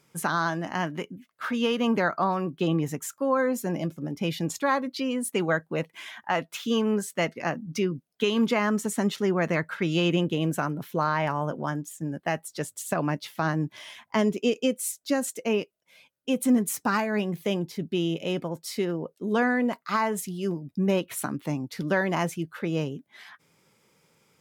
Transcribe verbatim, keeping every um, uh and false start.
on uh, the, creating their own game music scores and implementation strategies. They work with uh, teams that uh, do game jams, essentially, where they're creating games on the fly all at once. And that's just so much fun. And it, it's just a It's an inspiring thing to be able to learn as you make something, to learn as you create.